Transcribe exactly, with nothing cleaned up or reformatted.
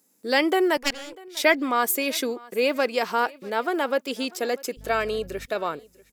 लण्डन्नगरे षड् मासेषु रे वर्यः नवनवतिः चलच्चित्राणि दृष्टवान्।